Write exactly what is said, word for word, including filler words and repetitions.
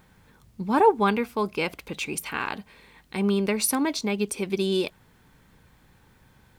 What a wonderful gift Patrice had. I mean, there's so much negativity